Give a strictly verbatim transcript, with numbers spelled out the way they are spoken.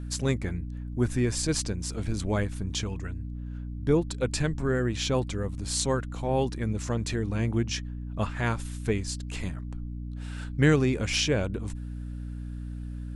Lincoln, with the assistance of his wife and children, built a temporary shelter of the sort called in the frontier language a half-faced camp, merely a shed of